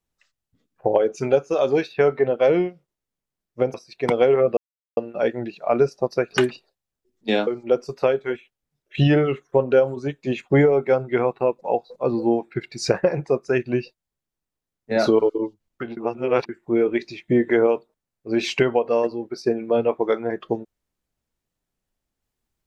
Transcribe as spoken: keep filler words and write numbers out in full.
Boah, jetzt in letzter, also ich höre generell, wenn was ich generell höre, dann eigentlich alles tatsächlich. Ja. In letzter Zeit höre ich viel von der Musik, die ich früher gern gehört habe, auch also so fifty Cent tatsächlich. Ja. So bin ich relativ früher richtig viel gehört. Also ich stöber da so ein bisschen in meiner Vergangenheit rum.